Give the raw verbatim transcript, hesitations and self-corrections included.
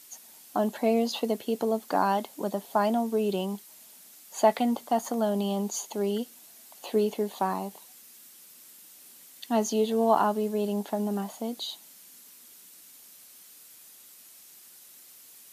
on prayers for the people of God with a final reading, Second Thessalonians three, three through five. As usual, I'll be reading from the Message.